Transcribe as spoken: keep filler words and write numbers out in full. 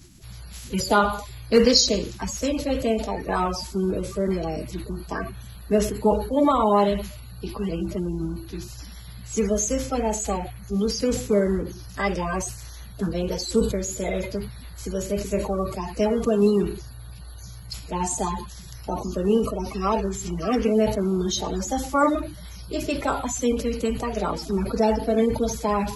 Pessoal, eu deixei a cento e oitenta graus no meu forno elétrico, tá? Meu ficou uma hora e quarenta minutos. Se você for assar no seu forno a gás, também dá super certo. Se você quiser colocar até um paninho para assar, coloca um paninho, coloca água, vinagre, né, para não manchar a nossa forma, e fica a cento e oitenta graus. Tomar cuidado para não encostar